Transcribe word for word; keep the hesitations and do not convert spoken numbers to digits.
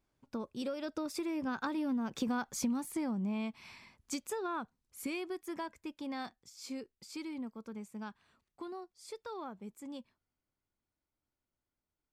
といろいろと種類があるような気がしますよね。実は生物学的な種、種類のことですが、この種とは別に